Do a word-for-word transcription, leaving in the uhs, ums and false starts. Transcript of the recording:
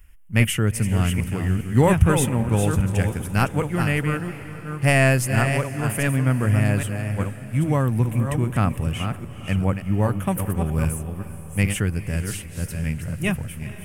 make sure it's in line with what your your personal goals and objectives, not what your neighbor has, not what your family member has, what you are looking to accomplish, and what you are comfortable with. Make sure that that's that's a main driving force.